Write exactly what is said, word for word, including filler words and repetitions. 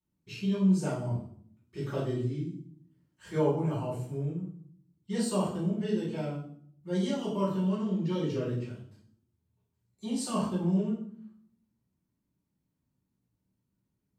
پیشین اون زمان پیکادلی، خیابون هافمون، یه ساختمون پیدا کرد و یه آپارتمان اونجا اجاره کرد. این ساختمون